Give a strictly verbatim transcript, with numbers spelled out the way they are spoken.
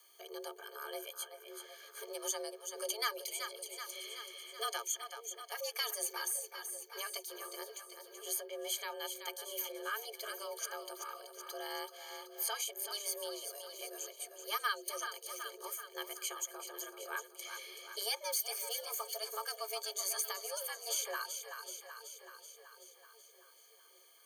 No dobra, no ale wiecie, nie możemy godzinami tu siedzieć. No dobrze, pewnie każdy z was miał taki moment, że sobie myślał nad takimi filmami, które go ukształtowały, które coś w nim zmieniły w jego życiu. Ja mam dużo takich filmów, nawet książkę o tym zrobiłam. I jednym z tych filmów, o których mogę powiedzieć, że zostawiły we mnie ślad,